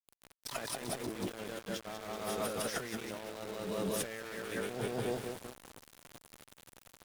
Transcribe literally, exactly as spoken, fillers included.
I think we've done a good job of treating all of them fairly.